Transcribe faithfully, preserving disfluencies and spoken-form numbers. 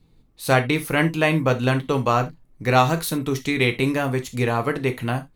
ਸਾਡੀ front line ਬਦਲਣ ਤੋਂ ਬਾਅਦ ਗ੍ਰਾਹਕ ਸੰਤੁਸ਼ਟੀ ਰੇਟਿੰਗਾਂ ਵਿੱਚ ਗਿਰਾਵਟ ਦੇਖਣਾ